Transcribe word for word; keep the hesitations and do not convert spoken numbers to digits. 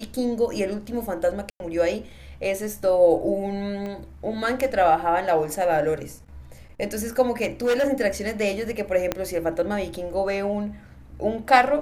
vikingo, y el último fantasma que murió ahí es esto, un, un man que trabajaba en la bolsa de valores. Entonces como que tú ves las interacciones de ellos, de que por ejemplo si el fantasma vikingo ve un, un carro,